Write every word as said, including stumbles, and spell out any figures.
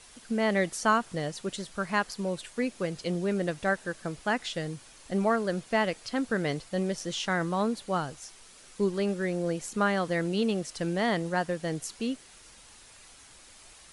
Mannered softness, which is perhaps most frequent in women of darker complexion and more lymphatic temperament than Missus Charmant's was, who lingeringly smile their meanings to men rather than speak